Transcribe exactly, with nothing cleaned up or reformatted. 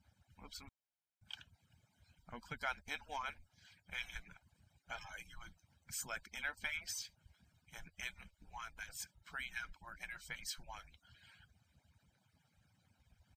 whoops, I would click on N one, and uh, you would select Interface and N one, that's preamp or Interface one.